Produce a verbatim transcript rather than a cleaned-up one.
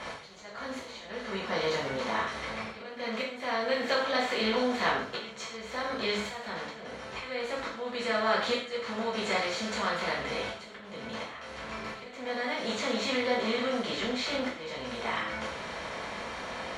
기차 컨셉션을 도입할 예정입니다. 이번 단계 행사는 서플러스 일공삼, 일칠삼, 일사삼 등 해외에서 부모비자와 기획제 부모비자를 신청한 사람들에게 적용됩니다. 같은 변화는 이천이십일 년 일 분기 중 시행될 예정입니다.